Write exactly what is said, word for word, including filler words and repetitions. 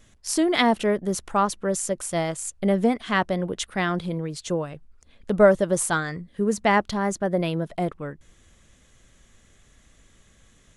Soon after this prosperous success, an event happened which crowned Henry's joy, the birth of a son, who was baptized by the name of Edward.